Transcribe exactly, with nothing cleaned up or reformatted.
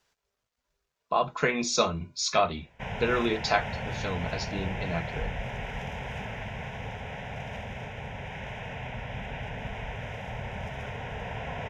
Bob Crane's son, Scotty, bitterly attacked the film as being inaccurate.